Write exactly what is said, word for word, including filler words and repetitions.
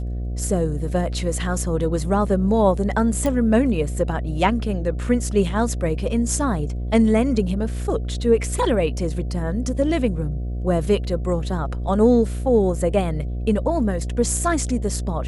So the virtuous householder was rather more than unceremonious about yanking the princely housebreaker inside and lending him a foot to accelerate his return to the living room, where Victor brought up on all fours again in almost precisely the spot